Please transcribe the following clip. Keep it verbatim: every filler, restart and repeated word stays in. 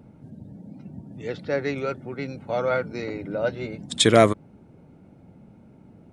Yesterday you were putting forward the logic.